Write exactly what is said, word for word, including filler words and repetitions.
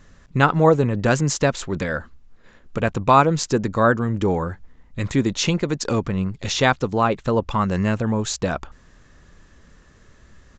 Not more than a dozen steps were there, but at the bottom stood the guardroom door, and through the chink of its opening a shaft of light fell upon the nethermost step.